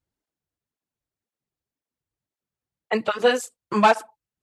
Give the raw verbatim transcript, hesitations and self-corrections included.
Entonces, vas